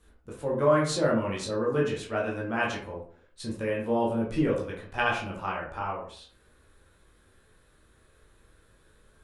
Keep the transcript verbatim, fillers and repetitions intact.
The foregoing ceremonies are religious rather than magical, since they involve an appeal to the compassion of higher powers.